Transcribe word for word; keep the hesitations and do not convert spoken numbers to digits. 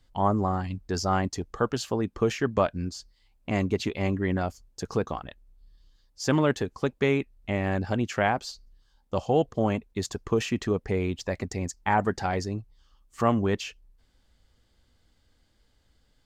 online designed to purposefully push your buttons and get you angry enough to click on it. Similar to clickbait and honey traps, the whole point is to push you to a page that contains advertising from which